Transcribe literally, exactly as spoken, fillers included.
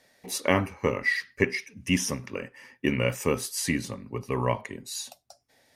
Schultz and Hirsch pitched decently in their first season with the Rockies.